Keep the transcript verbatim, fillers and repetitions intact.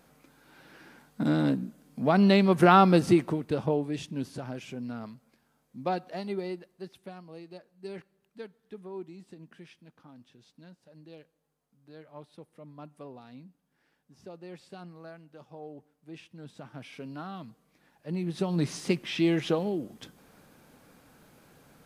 Uh, one name of Ram is equal to the whole Vishnu Sahasranam. But anyway, this family, they're, they're devotees in Krishna consciousness, and they're, they're also from Madhva line. So their son learned the whole Vishnu Sahasranam, and he was only six years old.